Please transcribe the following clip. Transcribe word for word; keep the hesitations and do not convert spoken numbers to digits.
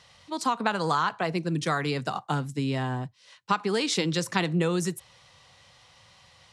People talk about it a lot, but I think the majority of the of the uh, population just kind of knows it's